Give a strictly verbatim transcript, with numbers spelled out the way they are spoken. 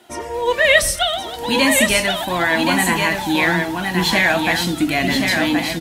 We dance together for one and a half year. We share our passion together.